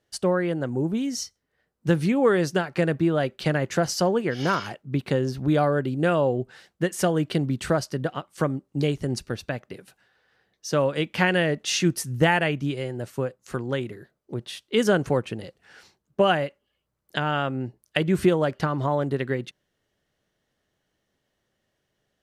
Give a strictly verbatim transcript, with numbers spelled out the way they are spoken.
story in the movies, the viewer is not going to be like, can I trust Sully or not? Because we already know that Sully can be trusted from Nathan's perspective. So it kind of shoots that idea in the foot for later, which is unfortunate. But um, I do feel like Tom Holland did a great job.